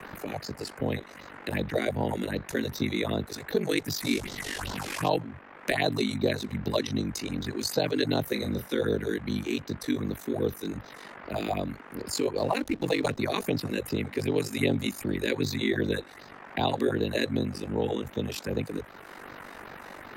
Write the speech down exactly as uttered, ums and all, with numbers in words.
Fox at this point, and I'd drive home and I'd turn the T V on because I couldn't wait to see how badly you guys would be bludgeoning teams. It was seven to nothing in the third, or it'd be eight to two in the fourth, and um, so a lot of people think about the offense on that team because it was the M V three. That was the year that Albert and Edmonds and Roland finished, I think, in the